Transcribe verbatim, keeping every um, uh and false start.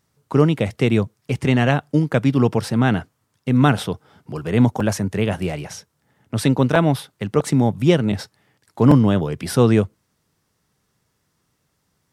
Crónica Estéreo estrenará un capítulo por semana. En marzo volveremos con las entregas diarias. Nos encontramos el próximo viernes con un nuevo episodio.